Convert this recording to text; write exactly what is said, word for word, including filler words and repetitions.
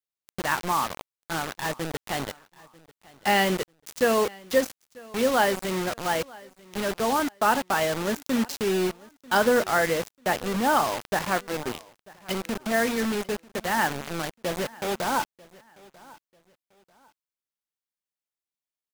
that model um, as independent. And so just realizing that, like, you know, go on Spotify and listen to other artists that you know that have released and compare your music to them and, like, does it hold up?